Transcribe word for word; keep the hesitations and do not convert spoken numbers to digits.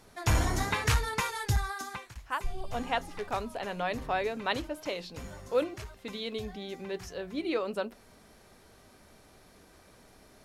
Hallo und herzlich willkommen zu einer neuen Folge Manifestation. Und für diejenigen, die mit Video unseren